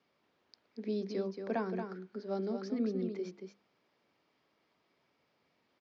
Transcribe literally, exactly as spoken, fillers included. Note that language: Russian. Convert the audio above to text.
видео пранк звонок знаменитость